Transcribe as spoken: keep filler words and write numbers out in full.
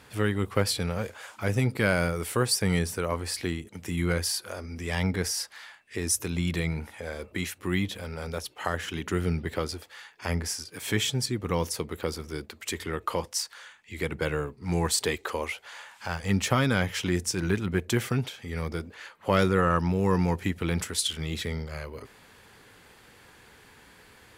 Very good question. I, I think uh, the first thing is that obviously the U S, um, the Angus is the leading uh, beef breed, and, and that's partially driven because of Angus's efficiency, but also because of the, the particular cuts. You get a better, more steak cut. Uh, in China, actually, it's a little bit different. You know, that while there are more and more people interested in eating uh,